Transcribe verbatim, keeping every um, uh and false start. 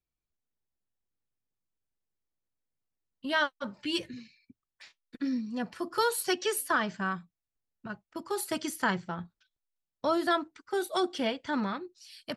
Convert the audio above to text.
Ya bir ya Pukos sekiz sayfa. Bak Pukos sekiz sayfa. O yüzden Pukos okey tamam. E,